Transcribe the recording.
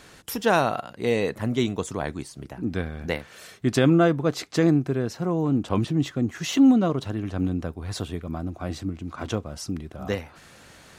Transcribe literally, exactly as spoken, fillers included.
투자의 단계인 것으로 알고 있습니다. 네. 네. 이 잼라이브가 직장인들의 새로운 점심시간 휴식 문화로 자리를 잡는다고 해서 저희가 많은 관심을 좀 가져봤습니다. 네.